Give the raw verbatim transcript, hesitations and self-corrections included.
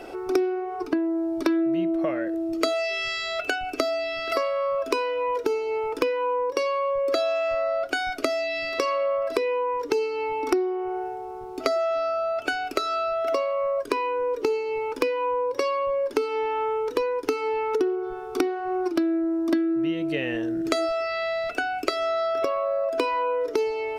B part. B again.